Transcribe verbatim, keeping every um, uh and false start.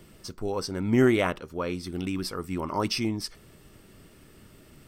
Support us in a myriad of ways. You can leave us a review on iTunes.